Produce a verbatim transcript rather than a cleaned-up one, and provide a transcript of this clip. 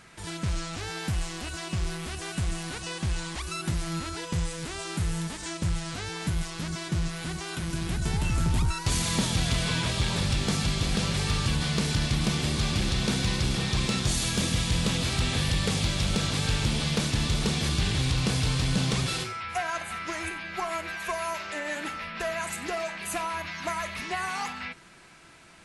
Everyone falling, there's no time like now.